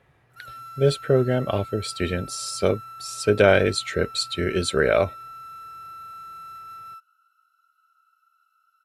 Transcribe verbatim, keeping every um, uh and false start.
This program offers students subsidized trips to Israel.